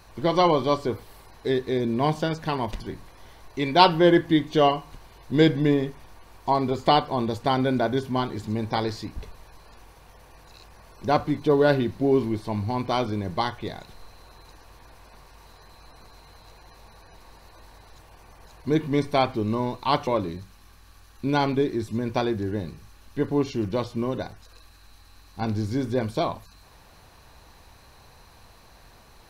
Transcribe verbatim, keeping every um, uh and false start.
because that was just a, a, a nonsense kind of trick. In that very picture made me under, start understanding that this man is mentally sick. That picture where he posed with some hunters in a backyard make me start to know actually Nnamdi is mentally deranged. People should just know that and disease themselves.